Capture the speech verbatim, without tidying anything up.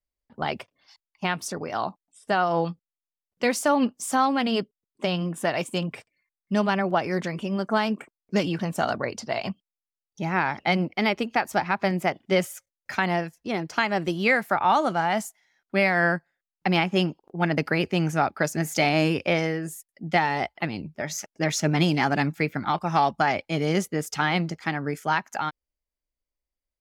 like hamster wheel. So there's so, so many things that I think no matter what your drinking look like, that you can celebrate today. Yeah. And, and I think that's what happens at this kind of, you know, time of the year for all of us, where, I mean, I think one of the great things about Christmas Day is that, I mean, there's, there's so many now that I'm free from alcohol, but it is this time to kind of reflect on